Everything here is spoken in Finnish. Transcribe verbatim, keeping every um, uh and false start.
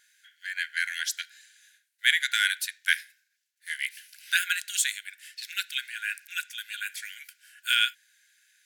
veneveroista. Menikö tää nyt sitten hyvin? Tää meni tosi hyvin. Siis mulle tuli mieleen, mulle tuli mieleen Trump. Ää,